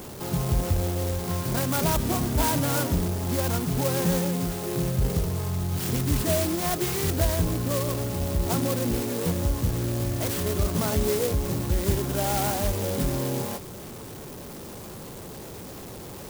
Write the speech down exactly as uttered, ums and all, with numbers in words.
ma la fontana di Aranjuez si disegna di vento, amore mio, e se ormai e tu vedrai.